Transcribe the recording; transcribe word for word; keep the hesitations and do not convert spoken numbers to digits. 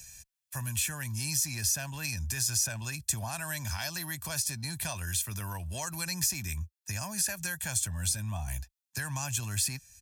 From ensuring easy assembly and disassembly to honoring highly requested new colors for their award-winning seating, they always have their customers in mind. Their modular seat